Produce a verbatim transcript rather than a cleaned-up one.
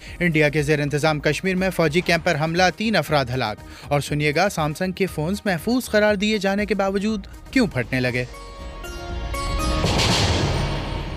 India के ज़ेर इंतज़ाम कश्मीर में फौजी कैंप पर हमला, तीन अफराद हलाक। और सुनिएगा, सैमसंग के फ़ोन्स महफूज करार दिए जाने के बावजूद क्यों फटने लगे।